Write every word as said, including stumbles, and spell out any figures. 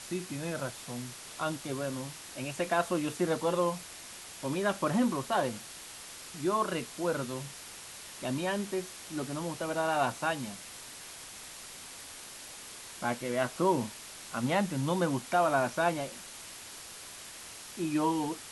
Sí, tiene razón. Aunque bueno, en ese caso yo sí recuerdo comidas, por ejemplo, ¿saben? Yo recuerdo que a mí antes lo que no me gustaba era la lasaña. Para que veas tú, a mí antes no me gustaba la lasaña. Y yo